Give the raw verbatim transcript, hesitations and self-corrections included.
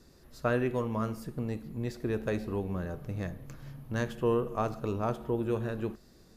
शारीरिक और मानसिक निष्क्रियता इस रोग में आ जाती है। नेक्स्ट और आज का लास्ट रोग जो है जो